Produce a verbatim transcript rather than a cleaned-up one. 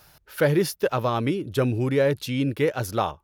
فہرست عوامی جمہوریہ‘ چین کے اضلاع